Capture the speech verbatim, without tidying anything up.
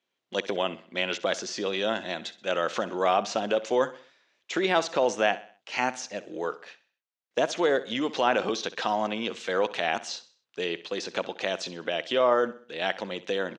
like the one managed by Cecilia and that our friend Rob signed up for, Treehouse calls that Cats at Work. That's where you apply to host a colony of feral cats. They place a couple cats in your backyard, they acclimate there and